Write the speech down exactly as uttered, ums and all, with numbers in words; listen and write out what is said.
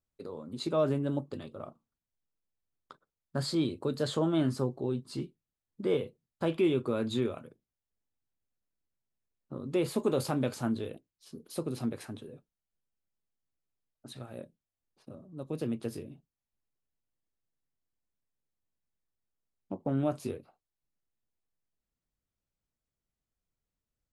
けど、西側は全然持ってないから。だし、こいつは正面走行いちで、耐久力はじゅうある。で、速度さんびゃくさんじゅう。速度さんびゃくさんじゅうだよ。足が速い。そう。だからこいつはめっちゃ強いね。コンは強い。